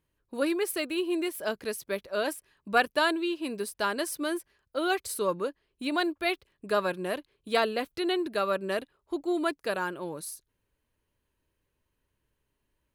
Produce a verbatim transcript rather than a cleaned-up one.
وُہِمہِ صٔدی ہِنٛدِس ٲخرس پیٚٹھ ٲس برطانوی ہِنٛدُستانس منٛز ٲٹھ صوبہٕ یِمن پیٚٹھ گورنر یا لیٚفٹیٚننٛٹ گورنر حُکوٗمت کران اوس۔